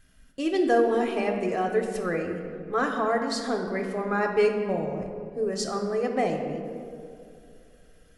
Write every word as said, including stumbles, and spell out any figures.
Even though I have the other three, my heart is hungry for my big boy, who is only a baby.